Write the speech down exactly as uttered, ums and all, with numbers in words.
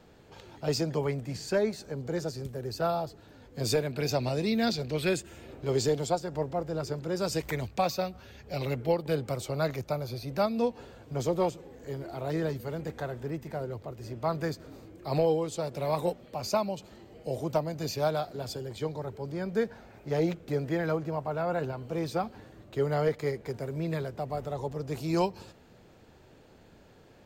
Hay ciento veintiséis empresas interesadas en ser empresas madrinas, entonces lo que se nos hace por parte de las empresas es que nos pasan el reporte del personal que está necesitando. Nosotros, a raíz de las diferentes características de los participantes, a modo de bolsa de trabajo, pasamos o justamente se da la, la selección correspondiente y ahí quien tiene la última palabra es la empresa, que una vez que, que termine la etapa de trabajo protegido